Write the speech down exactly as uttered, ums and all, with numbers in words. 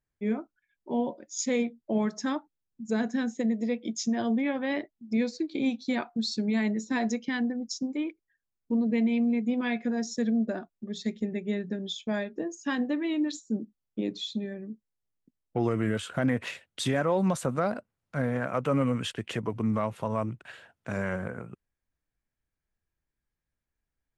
diyor. O şey ortam zaten seni direkt içine alıyor ve diyorsun ki iyi ki yapmışım. Yani sadece kendim için değil, bunu deneyimlediğim arkadaşlarım da bu şekilde geri dönüş verdi. Sen de beğenirsin diye düşünüyorum. Olabilir. Hani ciğer olmasa da e, Adana'nın işte kebabından falan e,